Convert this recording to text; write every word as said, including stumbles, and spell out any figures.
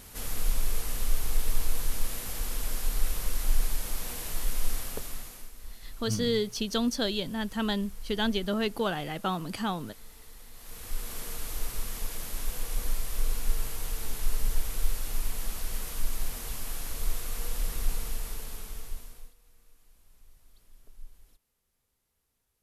或是期中测验、嗯，那他们学长姐都会过来来帮我们看我们。